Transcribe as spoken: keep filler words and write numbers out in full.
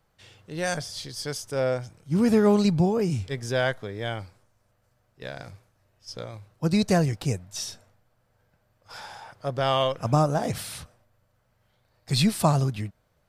Yeah, she's just... Uh, you were their only boy. Exactly, yeah. Yeah, so... What do you tell your kids? About... About life. Because you followed your